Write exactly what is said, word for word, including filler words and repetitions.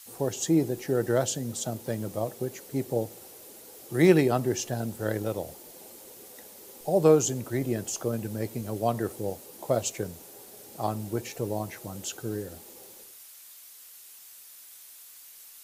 foresee that you're addressing something about which people really understand very little. All those ingredients go into making a wonderful question on which to launch one's career.